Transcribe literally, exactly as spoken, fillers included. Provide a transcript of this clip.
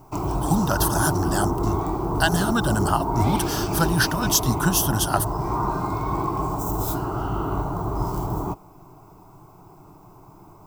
Hundert Fragen lärmten. Ein Herr mit einem harten Hut verließ stolz die Küste des Affen.